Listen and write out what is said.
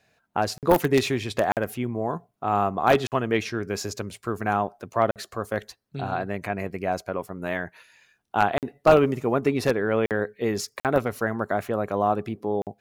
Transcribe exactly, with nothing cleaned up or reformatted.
Uh, so the goal for this year is just to add a few more. Um, I just want to make sure the system's proven out, the product's perfect, mm-hmm. uh, and then kind of hit the gas pedal from there. Uh, and by the way, Mithika, one thing you said earlier is kind of a framework I feel like a lot of people